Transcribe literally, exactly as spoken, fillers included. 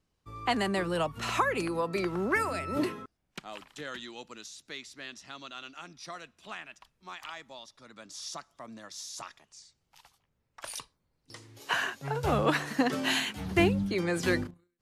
And then their little party will be ruined. How dare you open a spaceman's helmet on an uncharted planet? My eyeballs could have been sucked from their sockets. Oh, thank you, Mister